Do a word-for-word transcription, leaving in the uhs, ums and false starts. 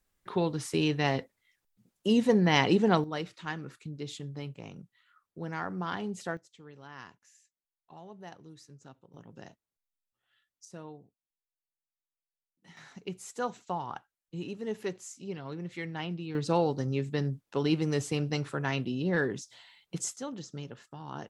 cool to see that even that, even a lifetime of conditioned thinking, when our mind starts to relax, all of that loosens up a little bit. So it's still thought, even if it's, you know, even if you're ninety years old and you've been believing the same thing for ninety years, it's still just made of thought.